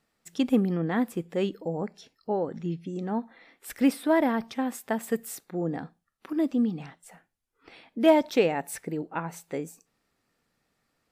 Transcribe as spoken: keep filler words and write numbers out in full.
Deschide minunații tăi ochi, o divino, scrisoarea aceasta să-ți spună: bună dimineața! De aceea îți scriu astăzi.